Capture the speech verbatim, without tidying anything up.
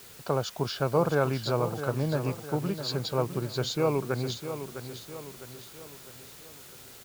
que l'escorxador realitza l'abocament a llit públic sense l'autorització de l'organisme.